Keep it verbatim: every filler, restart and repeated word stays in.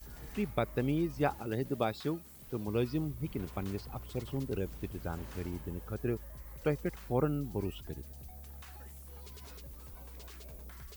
تُہۍ بدتمیز یا علیحدٕ باسیٚو تہٕ مُلٲزِم ہٮ۪کہِ نہٕ پنٛنِس افسر سُنٛد رٲبطٕچ زانٛکٲری دِنہٕ خٲطرٕ تۄہہِ پٮ۪ٹھ فوراً بھروسہٕ کٔرِتھ۔